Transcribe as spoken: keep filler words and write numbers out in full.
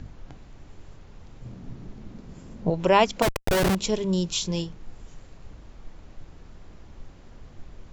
убрать попкорн черничный